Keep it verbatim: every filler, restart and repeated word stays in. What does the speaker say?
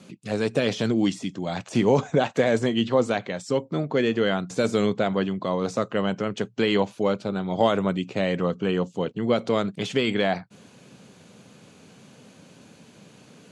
Ez egy teljesen új szituáció, tehát ehhez még így hozzá kell szoknunk, hogy egy olyan szezon után vagyunk, ahol a Sacramento nem csak playoff volt, hanem a harmadik helyről playoff volt nyugaton, és végre